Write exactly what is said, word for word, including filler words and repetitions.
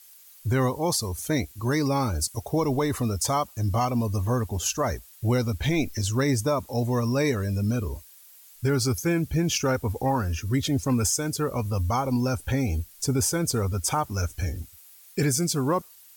There are also faint gray lines a quarter away from the top and bottom of the vertical stripe, where the paint is raised up over a layer in the middle. There is a thin pinstripe of orange reaching from the center of the bottom left pane to the center of the top left pane. It is interrupted